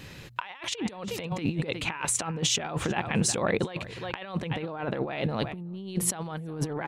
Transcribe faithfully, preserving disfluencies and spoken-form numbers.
I actually don't think that you get cast on the show for that kind of story. Like, I don't think they go out of their way and they're like, we need someone who was arrested